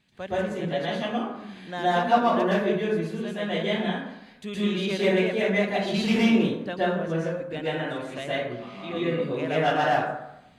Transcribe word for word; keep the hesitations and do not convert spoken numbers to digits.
Paris International, na kama kuna video vizuri sana jana tulisherehekea miaka ishirini tangu kuanza kupigana na ufisadi. Hiyo ni hongera mara